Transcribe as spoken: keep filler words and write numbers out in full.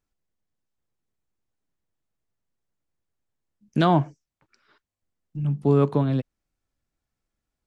No, no pudo con él.